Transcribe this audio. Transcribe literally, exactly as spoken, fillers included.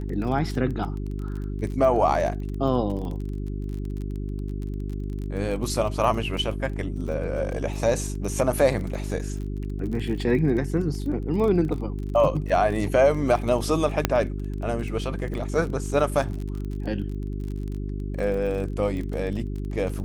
اللي هو عايز ترجع بتموع يعني. اه آه، بص انا بصراحه مش بشاركك ال- الاحساس، بس انا فاهم الاحساس. مش بتشاركني الاحساس، بس المهم ان انت فاهم. اه يعني فاهم، احنا وصلنا لحته حلوه. انا مش بشاركك الاحساس بس انا فاهمه. حلو. آه طيب، آه ليك في